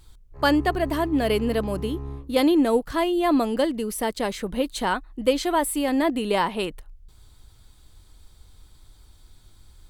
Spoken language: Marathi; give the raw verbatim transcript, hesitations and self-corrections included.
पंतप्रधान नरेंद्र मोदी यांनी नऊखाई या मंगल दिवसाच्या शुभेच्छा देशवासियांना दिल्या आहेत.